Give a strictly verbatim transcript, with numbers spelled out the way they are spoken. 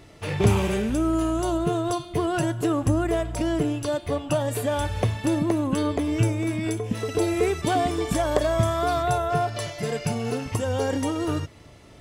Berlumpur tubuh dan keringat membasah bumi. Di penjara terkurung terhukum.